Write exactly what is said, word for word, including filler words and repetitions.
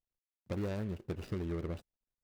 Varía años, pero suele llover bastante.